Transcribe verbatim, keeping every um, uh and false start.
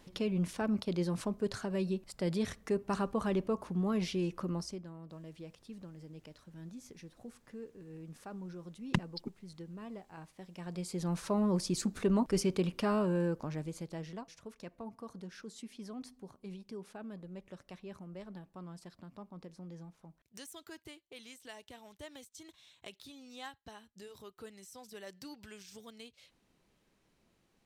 Qu'elle, une femme qui a des enfants, peut travailler. C'est-à-dire que par rapport à l'époque où moi j'ai commencé dans, dans la vie active, dans les années quatre-vingt-dix, je trouve qu'une euh, femme aujourd'hui a beaucoup plus de mal à faire garder ses enfants aussi souplement que c'était le cas euh, quand j'avais cet âge-là. Je trouve qu'il n'y a pas encore de choses suffisantes pour éviter aux femmes de mettre leur carrière en berne pendant un certain temps quand elles ont des enfants. De son côté, Élise, la quarantaine, estime qu'il n'y a pas de reconnaissance de la double journée